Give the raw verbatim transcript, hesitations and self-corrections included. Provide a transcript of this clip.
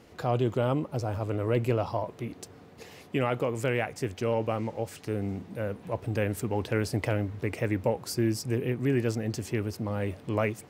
cardiogram as I have an irregular heartbeat. You know, I've got a very active job. I'm often uh, up and down football terrace and carrying big heavy boxes. It really doesn't interfere with my life.